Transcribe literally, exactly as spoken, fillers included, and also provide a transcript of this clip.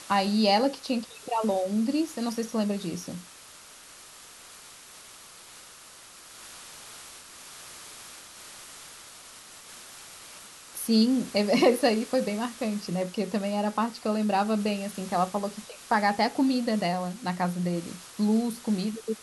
Aí ela que tinha que ir pra Londres, eu não sei se tu lembra disso. Sim, isso aí foi bem marcante, né? Porque também era a parte que eu lembrava bem, assim, que ela falou que tinha que pagar até a comida dela na casa dele. Luz, comida.